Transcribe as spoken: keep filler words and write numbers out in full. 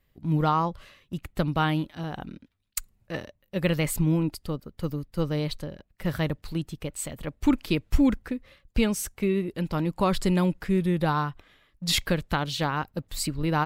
moral e que também uh, uh, agradece muito todo, todo, toda esta carreira política, etcétera. Porquê? Porque penso que António Costa não quererá descartar já a possibilidade